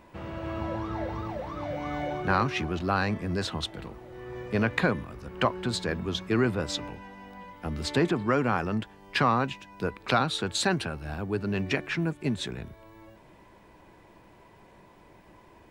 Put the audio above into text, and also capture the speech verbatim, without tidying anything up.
Now she was lying in this hospital, in a coma that doctors said was irreversible, and the state of Rhode Island charged that Klaus had sent her there with an injection of insulin.